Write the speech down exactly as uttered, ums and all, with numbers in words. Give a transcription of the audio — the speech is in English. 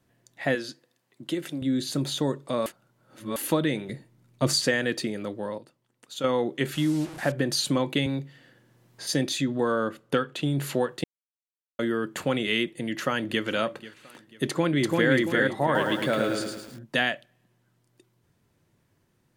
has given you some sort of a footing of sanity in the world. So if you have been smoking since you were thirteen, fourteen, you're twenty-eight, and you try and give it up, it's going to be very, very hard because that